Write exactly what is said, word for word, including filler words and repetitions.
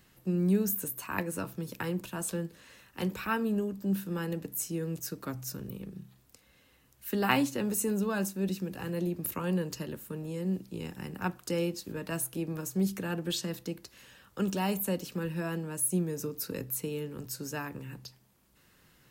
News des Tages auf mich einprasseln, ein paar Minuten für meine Beziehung zu Gott zu nehmen. Vielleicht ein bisschen so, als würde ich mit einer lieben Freundin telefonieren, ihr ein Update über das geben, was mich gerade beschäftigt und gleichzeitig mal hören, was sie mir so zu erzählen und zu sagen hat.